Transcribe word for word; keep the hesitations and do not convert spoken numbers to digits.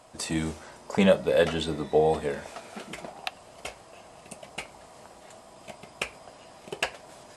to clean up the edges of the bowl here.